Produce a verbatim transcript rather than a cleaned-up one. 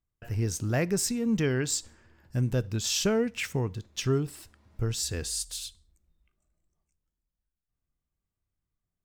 his legacy endures and that the search for the truth persists.